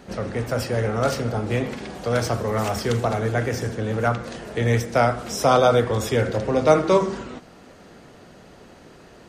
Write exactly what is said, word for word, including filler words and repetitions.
La Orquesta Ciudad de Granada, sino también toda esa programación paralela que se celebra en esta sala de conciertos. Por lo tanto,